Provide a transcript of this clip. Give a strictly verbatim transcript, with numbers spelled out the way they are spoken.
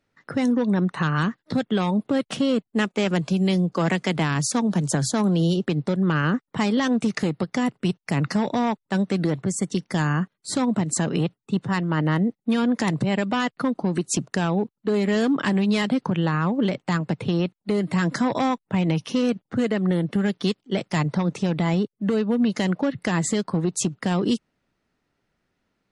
แขวงหลวงน้ำถาทดลองเปิดเขตนับแต่วันที่หนึ่งกรกฎาคมสองพันยี่สิบสองนี้เป็นต้นมาภายหลังที่เคยประกาศปิดการเข้าออกตั้งแต่เดือนพฤศจิกายนสองพันยี่สิบเอ็ดที่ผ่านมานั้นย้อนการแพร่ระบาดของโควิด สิบเก้า โดยเริ่มอนุญาตให้คนลาวและต่างประเทศเดินทางเข้าออกภายในเขตเพื่อดำเนินธุรกิจและการท่องเที่ยวได้โดยบ่มีการกวดกาเชื้อโควิด สิบเก้า อีก